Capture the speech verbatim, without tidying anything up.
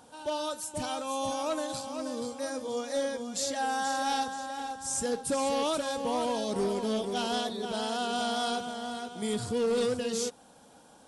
باز تران خونه و امشب ستاره بارون و قلبم میخونه.